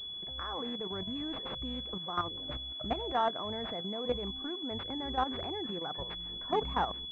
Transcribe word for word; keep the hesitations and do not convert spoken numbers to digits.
Ali, the reviews speak volumes. Many dog owners have noted improvements in their dog's energy levels, coat health,